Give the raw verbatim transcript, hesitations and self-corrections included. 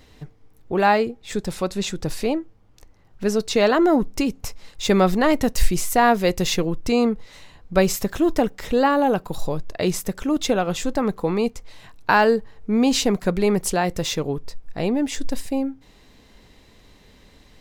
אולי שותפות ושותפים? וזאת שאלה מהותית שמבנה את התפיסה ואת השירותים בהסתכלות על כלל הלקוחות, ההסתכלות של הרשות המקומית על מי שמקבלים אצלה את השירות. האם הם שותפים?